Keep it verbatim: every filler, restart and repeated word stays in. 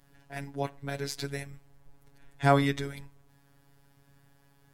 and what matters to them. How are you doing?